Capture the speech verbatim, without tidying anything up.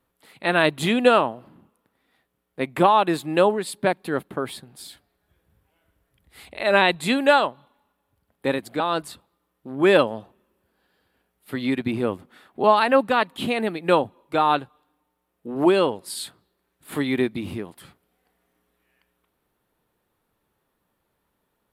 And I do know that God is no respecter of persons. And I do know that it's God's will for you to be healed. Well, I know God can heal me. No, God wills for you to be healed.